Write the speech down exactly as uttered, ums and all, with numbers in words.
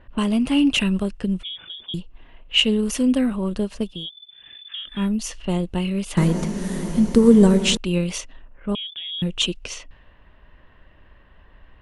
Valentine trembled convulsively. She loosened her hold of the gate. Her arms fell by her side, and two large tears rolled down her cheeks.